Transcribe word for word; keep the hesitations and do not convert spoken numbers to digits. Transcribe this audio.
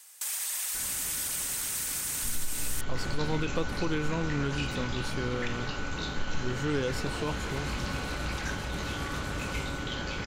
Alors si vous entendez pas trop les gens, vous me le dites, hein, parce que euh, le jeu est assez fort, tu vois.